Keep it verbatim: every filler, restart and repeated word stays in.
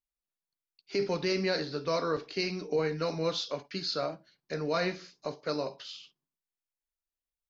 Hippodamia is the daughter of King Oenomos of Pisa and wife of Pelops.